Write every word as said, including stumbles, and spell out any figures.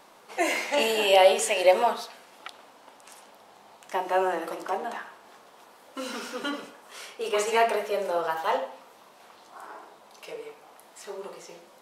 Y ahí seguiremos. Cantando de vez en cuando. Y que siga creciendo Gazal. Qué bien. Seguro que sí.